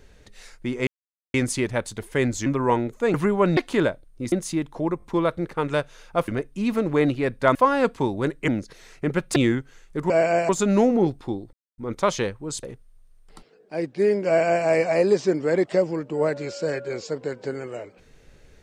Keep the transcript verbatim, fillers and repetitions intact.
The A N C had had to defend Zuma the wrong thing. Everyone ridiculous. The A N C had called a pull at Nkandla of Zuma even when he had done fire pull. When M's in particular, it was a normal pull. Montashe was saying. I think I, I, I listened very carefully to what he said, uh, Secretary General.